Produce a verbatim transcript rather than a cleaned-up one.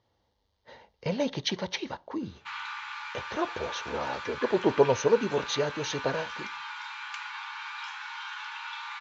E lei che ci faceva qui? È troppo a suo agio. Dopotutto non sono divorziati o separati.